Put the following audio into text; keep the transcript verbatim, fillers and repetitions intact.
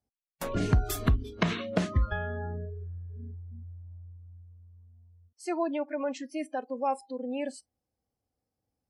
Сьогодні у Кременчуці стартував турнір